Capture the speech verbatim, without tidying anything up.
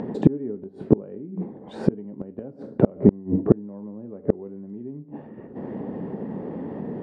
studio display, sitting at my desk, talking pretty normally like I would in a meeting.